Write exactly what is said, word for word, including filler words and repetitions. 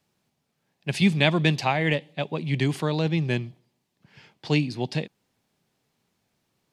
And if you've never been tired at, at what you do for a living, then please, we'll take